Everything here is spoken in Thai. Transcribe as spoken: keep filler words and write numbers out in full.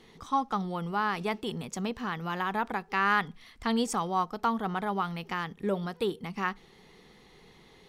ข้อกังวลว่ายติเนี่ยจะไม่ผ่านวาระรับหลักการทั้งนี้สวก็ต้องระมัดระวังในการลงมตินะคะ